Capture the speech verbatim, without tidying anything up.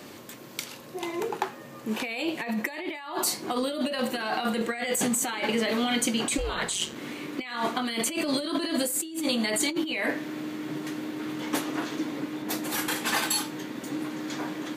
Okay, I've gutted out a little bit of the of the bread that's inside because I don't want it to be too much. Now I'm going to take a little bit of the seasoning that's in here.